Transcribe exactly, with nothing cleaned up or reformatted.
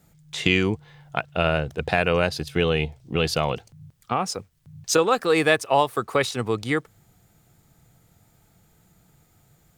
to uh, the Pad O S. It's really, really solid. Awesome. So luckily, that's all for questionable gear.